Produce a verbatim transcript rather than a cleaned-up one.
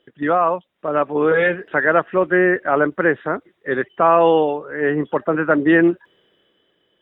privados para poder sacar a flote a la empresa. El Estado es importante también